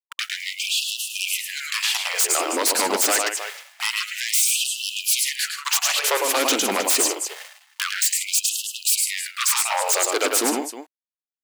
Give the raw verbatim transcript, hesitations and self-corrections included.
Signal in Moskau gezeigt. Von Falschinformationen. Was sagt ihr dazu?